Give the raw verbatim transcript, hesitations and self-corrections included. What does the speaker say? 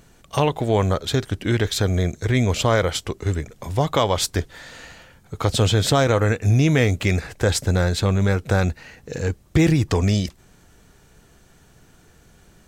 Alkuvuonna tuhatyhdeksänsataaseitsemänkymmentäyhdeksän niin Ringo sairastui hyvin vakavasti. Katson sen sairauden nimenkin tästä näin. Se on nimeltään peritoniitti.